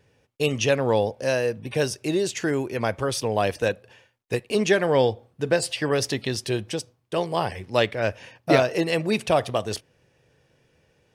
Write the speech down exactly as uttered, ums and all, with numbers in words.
in general, uh, because it is true in my personal life that that in general, the best heuristic is to just don't lie. Like, uh, yeah. uh, and, and we've talked about this.